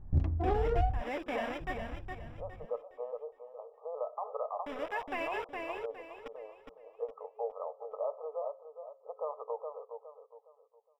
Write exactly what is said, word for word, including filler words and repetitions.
Overal.